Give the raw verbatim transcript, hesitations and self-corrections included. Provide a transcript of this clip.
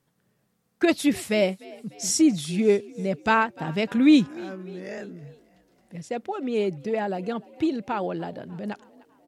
Que tu fais si Dieu n'est pas avec lui? Amen. Verset premier et deux à la gagne pile parole là-dedans.